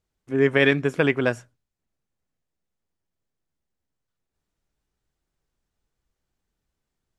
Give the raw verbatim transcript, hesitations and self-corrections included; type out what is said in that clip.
Diferentes películas.